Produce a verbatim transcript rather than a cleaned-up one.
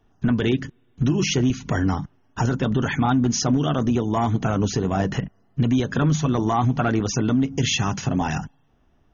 Number एक, दुरूद शरीफ पढ़ना। हजरत अब्दुर्रहमान बिन समूरा रदियल्लाहु तआला अन्हु से रिवायत है, नबी अकरम सल्लल्लाहु तआला अलैहि वसल्लम ने इरशाद फरमाया,